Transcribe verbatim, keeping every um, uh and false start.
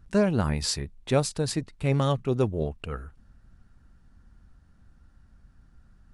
There lies it, just as it came out of the water.